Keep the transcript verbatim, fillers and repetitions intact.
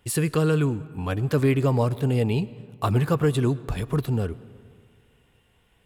వేసవికాలాలు మరింత వేడిగా మారుతున్నాయని అమెరికా ప్రజలు భయపడుతున్నారు.